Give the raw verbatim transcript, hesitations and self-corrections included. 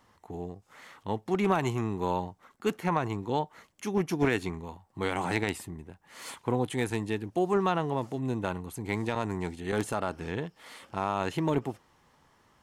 고, 어, 뿌리만 흰 거, 끝에만 흰 거, 쭈글쭈글해진 거, 뭐 여러 가지가 있습니다. 그런 것 중에서 이제 좀 뽑을 만한 것만 뽑는다는 것은 굉장한 능력이죠. 열사라들. 아, 흰머리 뽑